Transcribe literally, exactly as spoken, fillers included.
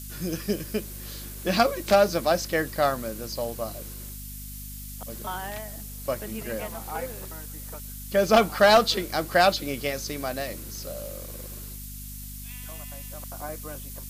How many times have I scared Karma this whole time? Okay. Uh, Fucking great. Because I'm crouching, I'm crouching and can't see my name, so...